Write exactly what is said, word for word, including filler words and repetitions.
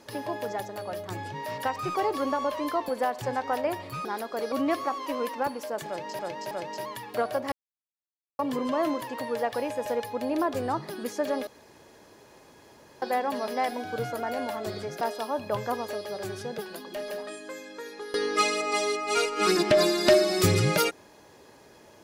पूजा अर्चना करथांती। कार्तिक रे वृंदावती पूजा अर्चना कले स्नान कर पुण्य प्राप्ति होइतबा विश्वास रही। व्रतधारी मृण्मय मूर्ति को पूजा करी शेष में पूर्णिमा दिन विसर्जन महिला और पुरुष माने महानदी सह डंगा भसाउथबार विषय देखा मिलता।